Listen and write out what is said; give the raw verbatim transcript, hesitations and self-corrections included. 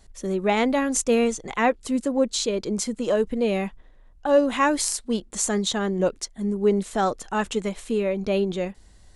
So they ran downstairs and out through the woodshed into the open air. Oh, how sweet the sunshine looked and the wind felt after their fear and danger.